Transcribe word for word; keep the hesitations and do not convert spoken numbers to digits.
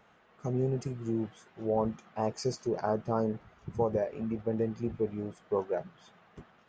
Community groups want access to airtime for their independently produced programs.